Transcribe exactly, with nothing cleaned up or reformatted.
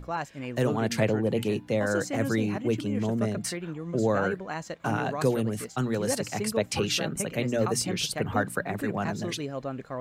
I don't want to try to litigate their every waking moment or uh, go in with unrealistic expectations. Like, I know this year's just been hard for everyone, and there's